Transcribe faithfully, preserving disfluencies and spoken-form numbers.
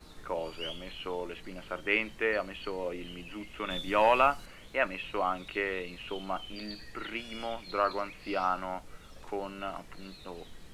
cose, ha messo le Spinas Ardente, ha messo il Mizutsune viola e ha messo anche, insomma, il primo drago anziano con appunto